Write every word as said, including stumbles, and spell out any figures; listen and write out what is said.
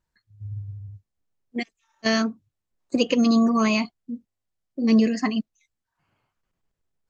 Udah eh, sedikit menyinggung lah ya dengan jurusan itu.